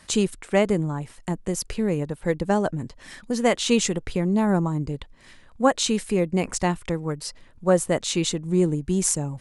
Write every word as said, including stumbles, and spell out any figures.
chief dread in life at this period of her development was that she should appear narrow-minded. What she feared next afterwards was that she should really be so.